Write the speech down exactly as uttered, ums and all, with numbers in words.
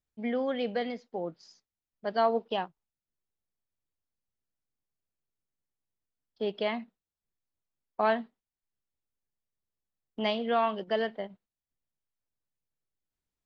Blue ribbon sports. बताओ वो क्या। ठीक है। और। नहीं, रॉन्ग, गलत है।